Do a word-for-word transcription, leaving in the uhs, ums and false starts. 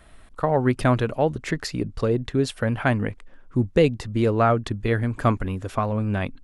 Karl recounted all the tricks he had played to his friend Heinrich, who begged to be allowed to bear him company the following night.